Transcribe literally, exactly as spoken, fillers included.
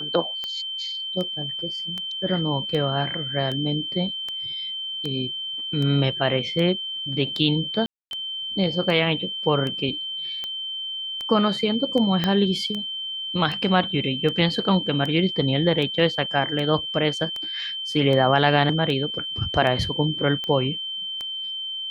Total que sí, pero no, que va realmente, eh, me parece de quinta eso que hayan hecho, porque conociendo cómo es Alicia, más que Marjorie, yo pienso que aunque Marjorie tenía el derecho de sacarle dos presas si le daba la gana al marido, porque pues para eso compró el pollo,